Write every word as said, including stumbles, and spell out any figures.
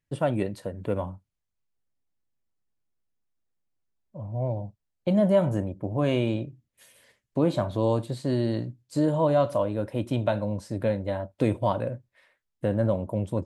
这算远程对吗？哦，哎，那这样子你不会不会想说，就是之后要找一个可以进办公室跟人家对话的的那种工作